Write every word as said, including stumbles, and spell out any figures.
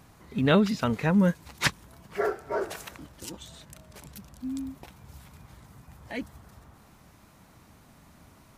He knows it's on camera. He does. Hey.